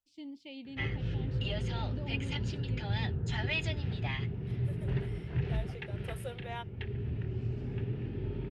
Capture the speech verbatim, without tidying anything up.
için şeyliğine kaçan şey. 이어서 백삼십 미터 앞 좌회전입니다. Gerçekten tasarım beğen.